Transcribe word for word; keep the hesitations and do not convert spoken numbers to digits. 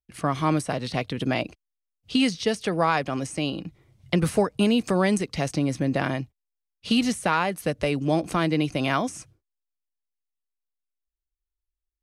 for a homicide detective to make. He has just arrived on the scene, and before any forensic testing has been done, he decides that they won't find anything else?